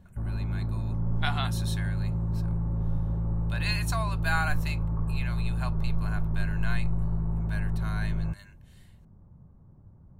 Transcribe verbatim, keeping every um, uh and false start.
really my goal uh-huh. necessarily. So, but it, it's all about, I think, you know, you help people have a better night, a better time, and then